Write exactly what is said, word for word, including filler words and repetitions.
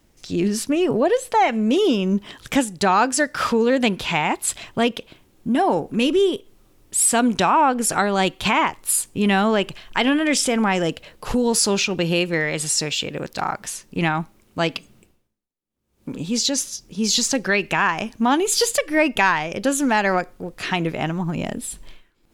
Excuse me? What does that mean? Because dogs are cooler than cats? Like, no, maybe some dogs are like cats, you know? Like, I don't understand why, like, cool social behavior is associated with dogs, you know? Like, he's just, he's just a great guy. Monty's just a great guy. It doesn't matter what, what kind of animal he is.